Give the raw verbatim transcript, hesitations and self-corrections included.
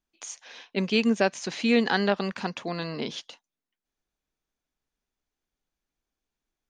Im Gegensatz zu vielen anderen Kantonen nicht.